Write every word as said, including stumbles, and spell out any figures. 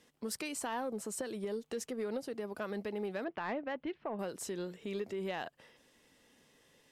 Måske sejrede den sig selv ihjel. Det skal vi undersøge i det her program. Men Benjamin, hvad med dig? Hvad er dit forhold til hele det her